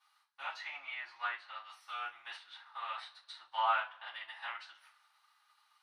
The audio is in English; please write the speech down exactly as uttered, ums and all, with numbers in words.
Thirteen years later, the third Missus Hurst survived and inherited